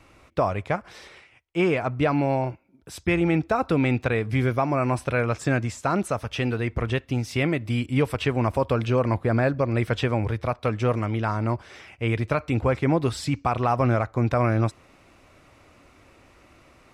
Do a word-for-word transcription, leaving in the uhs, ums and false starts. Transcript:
storica, e abbiamo sperimentato mentre vivevamo la nostra relazione a distanza, facendo dei progetti insieme. Di io facevo una foto al giorno qui a Melbourne, lei faceva un ritratto al giorno a Milano, e i ritratti in qualche modo si parlavano e raccontavano le nostre